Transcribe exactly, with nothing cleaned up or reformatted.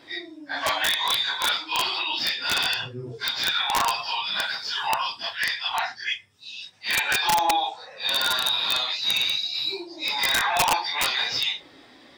ಮನೆಗೆ ಹೋಗಿ ಬರ್ಬೋದು ಸಹಿತ ಕನ್ಸಿಡರ್ ಮಾಡೋದು ಅದನ್ನ ಕನ್ಸಿಡರ್ ಮಾಡೋದು ಪ್ರಯತ್ನ ಮಾಡ್ತೀವಿ. ಎರಡನೇದು ಈ ಎರಡು ಮೂರು ತಿಂಗಳ